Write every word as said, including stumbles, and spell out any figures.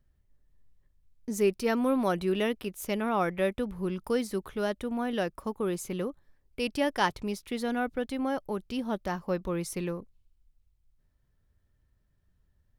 যেতিয়া মোৰ মড্যুলাৰ কিটছেনৰ অৰ্ডাৰটো ভুলকৈ জোখ লোৱাটো মই লক্ষ্য কৰিছিলোঁ তেতিয়া কাঠমিস্ত্ৰীজনৰ প্ৰতি মই অতি হতাশ হৈ পৰিছিলোঁ।